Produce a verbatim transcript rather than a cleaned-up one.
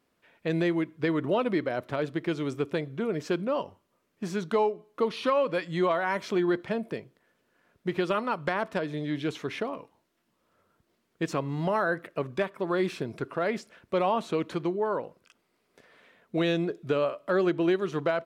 And they would, they would want to be baptized because it was the thing to do. And he said, no. He says, go, go show that you are actually repenting, because I'm not baptizing you just for show. It's a mark of declaration to Christ, but also to the world. When the early believers were baptized,